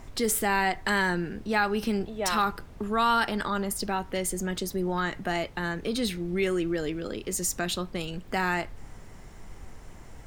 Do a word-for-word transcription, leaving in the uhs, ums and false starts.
Just that, um, yeah, we can yeah. talk raw and honest about this as much as we want, but um, it just really, really, really is a special thing that